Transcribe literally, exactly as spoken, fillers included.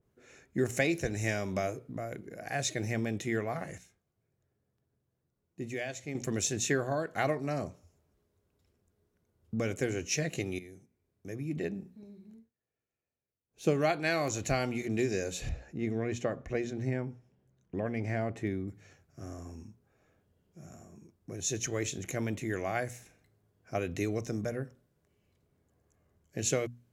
your faith in him by, by asking him into your life. Did you ask him from a sincere heart? I don't know. But if there's a check in you, maybe you didn't. Mm-hmm. So right now is the time you can do this. You can really start pleasing him, learning how to, um, um, when situations come into your life, how to deal with them better. And so